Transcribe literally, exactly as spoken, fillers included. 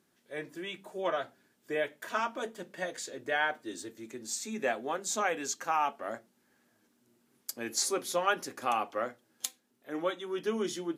and three quarter. They're copper to PEX adapters. If you can see that, one side is copper, and it slips onto copper. And what you would do is you would